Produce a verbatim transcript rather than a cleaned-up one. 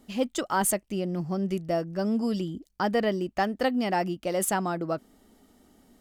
ಹೆಚ್ಚು ಆಸಕ್ತಿಯನ್ನು ಹೊಂದಿದ್ದ ಗಂಗೂಲಿ ಅದರಲ್ಲಿ ತಂತ್ರಜ್ಞರಾಗಿ ಕೆಲಸ ಮಾಡುವ